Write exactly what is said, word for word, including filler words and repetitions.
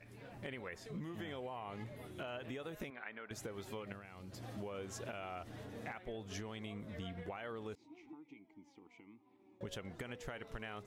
Anyways, moving along, uh, the other thing I noticed that was floating around was uh, Apple joining the Wireless Charging Consortium, which I'm going to try to pronounce